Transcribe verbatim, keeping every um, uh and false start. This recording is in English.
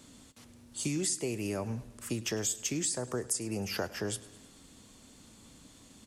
Hughes Stadium features two separate seating structures.